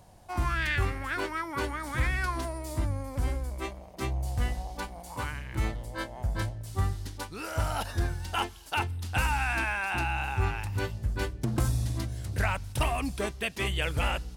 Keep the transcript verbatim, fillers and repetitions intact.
Ratón que te pilla el gato.